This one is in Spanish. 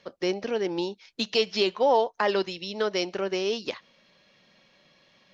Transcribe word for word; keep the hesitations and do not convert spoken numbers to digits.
dentro de mí y que llegó a lo divino dentro de ella.